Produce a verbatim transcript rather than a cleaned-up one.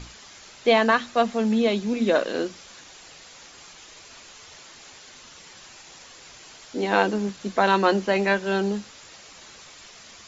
der Nachbar von Mia Julia ist. Ja, das ist die Ballermann-Sängerin.